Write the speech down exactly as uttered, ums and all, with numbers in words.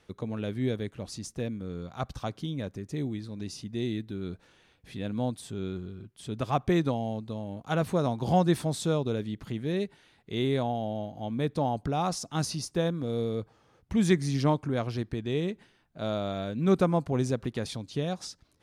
comme on l'a vu avec leur système App Tracking, A T T, où ils ont décidé de, finalement, de se, de se draper dans, dans, à la fois dans grand défenseur de la vie privée et en, en mettant en place un système euh, plus exigeant que le R G P D, euh, notamment pour les applications tierces,